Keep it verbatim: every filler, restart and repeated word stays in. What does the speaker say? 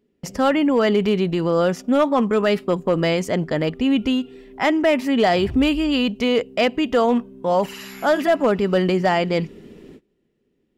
thirteen O L E D delivers no compromised performance and connectivity and battery life, making it epitome of ultra portable design and